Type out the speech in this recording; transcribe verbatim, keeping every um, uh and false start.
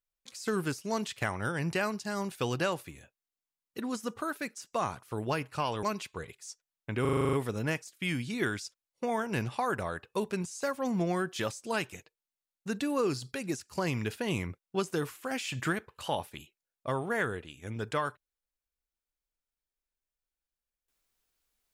service lunch counter in downtown Philadelphia. It was the perfect spot for white-collar lunch breaks, and over the next few years, Horn and Hardart opened several more just like it. The duo's biggest claim to fame was their fresh drip coffee, a rarity in the dark